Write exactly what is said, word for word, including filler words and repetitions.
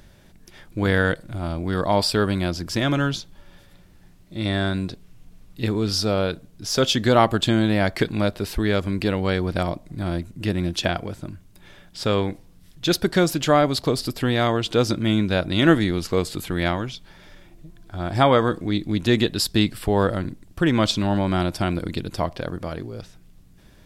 where uh, we were all serving as examiners, and it was uh, such a good opportunity. I couldn't let the three of them get away without uh, getting a chat with them. So just because the drive was close to three hours doesn't mean that the interview was close to three hours. Uh, however, we, we did get to speak for a pretty much the normal amount of time that we get to talk to everybody with.